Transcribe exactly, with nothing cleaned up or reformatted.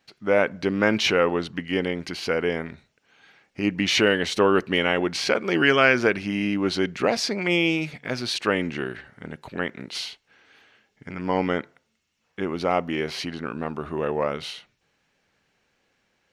that dementia was beginning to set in. He'd be sharing a story with me, and I would suddenly realize that he was addressing me as a stranger, an acquaintance. In the moment, it was obvious he didn't remember who I was.